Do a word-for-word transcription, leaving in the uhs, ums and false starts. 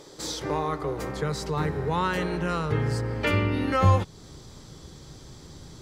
Sparkle just like wine does. No.